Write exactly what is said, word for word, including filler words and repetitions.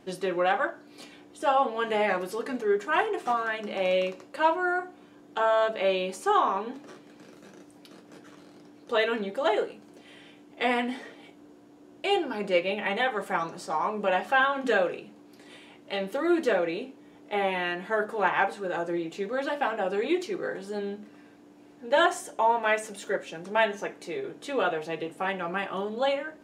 just did whatever. So one day I was looking through trying to find a cover of a song played on ukulele. And in my digging, I never found the song, but I found Dodie. And through Dodie and her collabs with other YouTubers, I found other YouTubers. And thus all my subscriptions, minus like two, two others I did find on my own later.